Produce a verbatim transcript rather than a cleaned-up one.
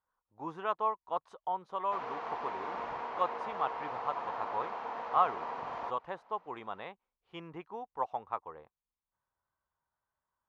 গুজৰাটৰ কচ্ছ অঞ্চলৰ লোকসকলেও কচ্ছি মাতৃভাষাত কথা কয় আৰু যথেষ্ট পৰিমাণে হিন্দীকো প্ৰশংসা কৰে।